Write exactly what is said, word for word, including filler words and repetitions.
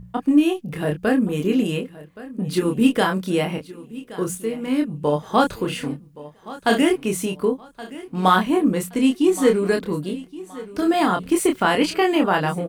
अपने घर पर मेरे लिए जो भी काम किया है उससे मैं बहुत खुश हूँ। अगर किसी को माहिर मिस्त्री की जरूरत होगी तो मैं आपकी सिफारिश करने वाला हूँ।